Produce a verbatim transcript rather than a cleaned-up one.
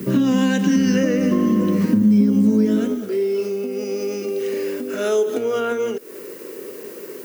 hát lên niềm vui an bình hào quang.